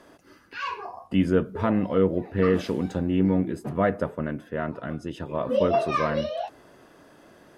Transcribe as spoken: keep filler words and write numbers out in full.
Diese paneuropäische Unternehmung ist weit davon entfernt, ein sicherer Erfolg zu sein.